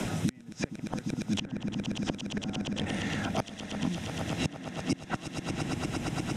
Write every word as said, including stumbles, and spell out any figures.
being the second person to turn to this God.